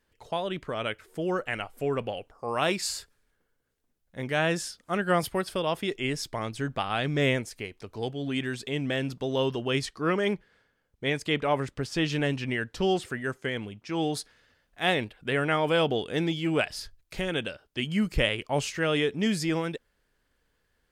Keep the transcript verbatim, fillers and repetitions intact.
quality product for an affordable price. And guys, Underground Sports Philadelphia is sponsored by Manscaped, the global leaders in men's below-the-waist grooming. Manscaped offers precision-engineered tools for your family jewels, and they are now available in the U S, Canada, the U K, Australia, New Zealand,